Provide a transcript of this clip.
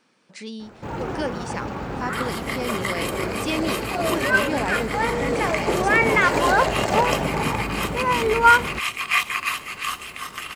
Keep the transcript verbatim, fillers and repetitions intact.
之一有个理想发出了一篇名为《揭秘为何越来越多人在海上》。